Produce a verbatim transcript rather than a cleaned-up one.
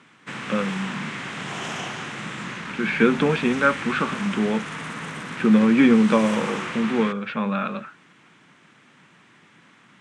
嗯，就学的东西应该不是很多，就能运用到工作上来了。